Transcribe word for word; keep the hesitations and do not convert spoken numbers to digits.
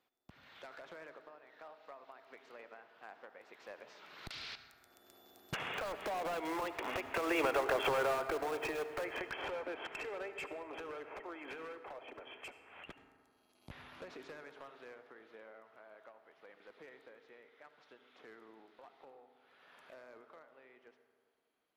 Doncaster Radar, good morning. Golf Bravo Mike Victor Lima uh, for a basic service. Golf Bravo Mike Victor Lima, Doncaster Radar, good morning to you. Basic service Q N H one zero three zero, pass your message. Basic service one zero three zero, uh, Golf Victor Lima is a P A thirty-eight, Galveston to Blackpool. Uh, we're currently just